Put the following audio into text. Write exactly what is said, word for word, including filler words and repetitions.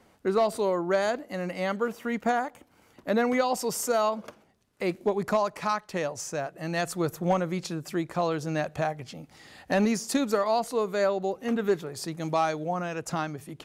There's also a red and an amber three-pack. And then we also sell a, what we call a cocktail set, and that's with one of each of the three colors in that packaging. And these tubes are also available individually, so you can buy one at a time if you